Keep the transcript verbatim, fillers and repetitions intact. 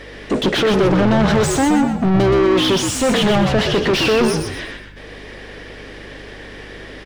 C'est quelque chose de vraiment récent, mais je sais que je vais en faire quelque chose.